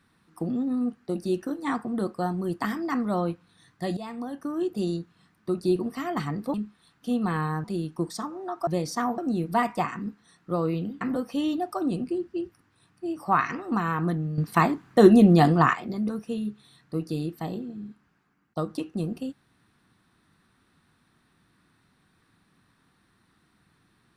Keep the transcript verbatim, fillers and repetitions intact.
cũng tụi chị cưới nhau cũng được mười tám năm rồi. Thời gian mới cưới thì tụi chị cũng khá là hạnh phúc. Khi mà thì cuộc sống nó có về sau có nhiều va chạm, rồi đôi khi nó có những cái, cái, cái khoảng mà mình phải tự nhìn nhận lại, nên đôi khi tụi chị phải tổ chức những cái